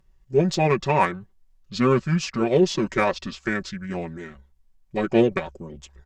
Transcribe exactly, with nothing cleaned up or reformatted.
Once on a time, Zarathustra also cast his fancy beyond man, like all Backworldsmen.